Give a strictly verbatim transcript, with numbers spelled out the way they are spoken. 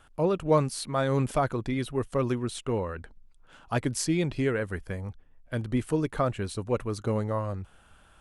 All at once my own faculties were fully restored. I could see and hear everything, and be fully conscious of what was going on.